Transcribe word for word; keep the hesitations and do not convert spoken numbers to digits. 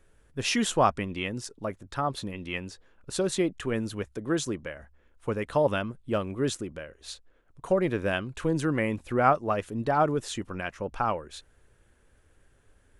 The Shuswap Indians, like the Thompson Indians, associate twins with the grizzly bear, for they call them young grizzly bears. According to them, twins remain throughout life endowed with supernatural powers.